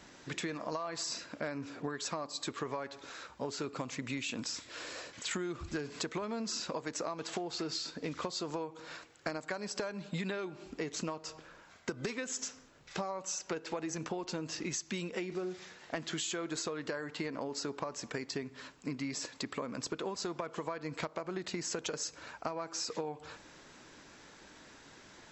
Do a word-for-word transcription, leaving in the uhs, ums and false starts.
between allies and works hard to provide also contributions. Through the deployments of its armed forces in Kosovo and Afghanistan, you know it's not the biggest parts, but what is important is being able and to show the solidarity and also participating in these deployments, but also by providing capabilities such as AWACS or